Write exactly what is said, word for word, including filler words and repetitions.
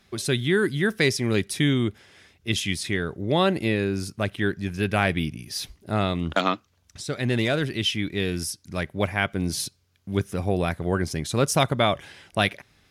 So you're you're facing really two issues here. One is like your the diabetes. Um, uh-huh. So and then the other issue is like what happens with the whole lack of organs thing. So let's talk about like